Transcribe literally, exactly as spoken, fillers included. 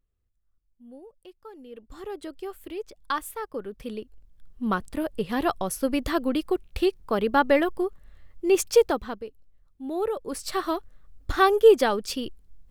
ମୁଁ ଏକ ନିର୍ଭରଯୋଗ୍ୟ ଫ୍ରିଜ୍ ଆଶା କରୁଥିଲି, ମାତ୍ର ଏହାର ଅସୁବିଧାଗୁଡ଼ିକୁ ଠିକ୍ କରିବା ବେଳକୁ ନିଶ୍ଚିତ ଭାବେ ମୋର ଉତ୍ସାହ ଭାଙ୍ଗିଯାଉଛି।